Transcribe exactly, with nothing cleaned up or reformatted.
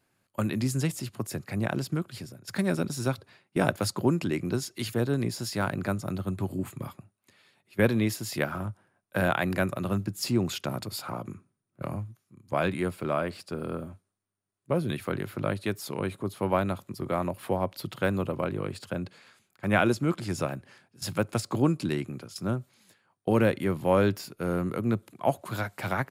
Und in diesen sechzig Prozent kann ja alles Mögliche sein. Es kann ja sein, dass sie sagt, ja, etwas Grundlegendes, ich werde nächstes Jahr einen ganz anderen Beruf machen. Ich werde nächstes Jahr äh, einen ganz anderen Beziehungsstatus haben. Ja, weil ihr vielleicht, äh, weiß ich nicht, weil ihr vielleicht jetzt euch kurz vor Weihnachten sogar noch vorhabt zu trennen oder weil ihr euch trennt. Kann ja alles Mögliche sein. Das ist etwas Grundlegendes, ne? Oder ihr wollt ähm, irgendeine auch Charakter